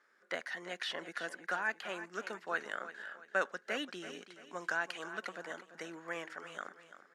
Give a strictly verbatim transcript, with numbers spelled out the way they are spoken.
that connection, because God came looking for them. But what they did when God came looking for them, they ran from him.